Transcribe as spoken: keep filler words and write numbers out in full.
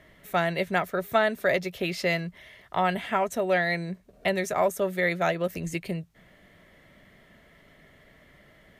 fun, if not for fun, for education on how to learn. And there's also very valuable things you can